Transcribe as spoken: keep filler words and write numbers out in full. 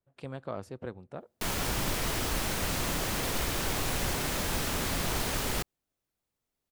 ¿Qué me acabaste de preguntar?